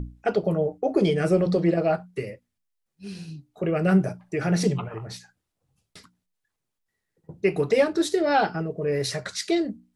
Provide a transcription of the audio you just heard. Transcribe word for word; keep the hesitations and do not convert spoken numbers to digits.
あとこの奥に謎の扉があって、これは何だっていう話にもなりました。で、ご提案としては、あのこれ、借地権